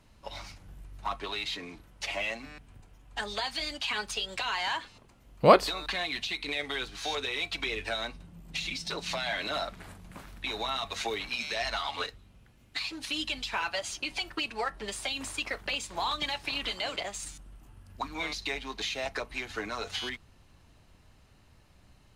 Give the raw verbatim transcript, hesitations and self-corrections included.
Population ten. eleven counting Gaia. What? Don't count your chicken embryos before they're incubated, hon. She's still firing up. Be a while before you eat that omelet. I'm vegan, Travis. You'd think we'd worked in the same secret base long enough for you to notice. We weren't scheduled to shack up here for another three...